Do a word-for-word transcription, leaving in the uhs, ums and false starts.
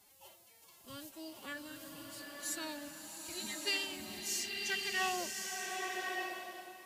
Uncle Island. So, can you please check it out?